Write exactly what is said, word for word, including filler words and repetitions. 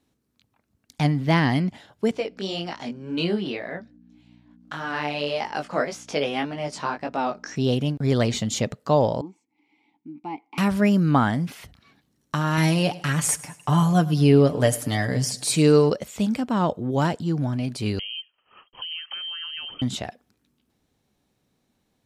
And then with it being a new year, I, of course, today I'm going to talk about creating relationship goals. But every month, I ask all of you listeners to think about what you want to do in a relationship.